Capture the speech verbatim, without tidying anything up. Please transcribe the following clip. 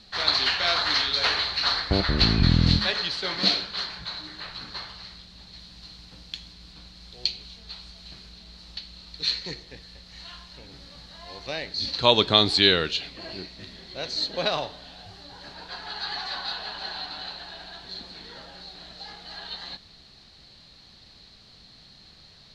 Thank you so much. Well, thanks. Call the concierge. That's swell.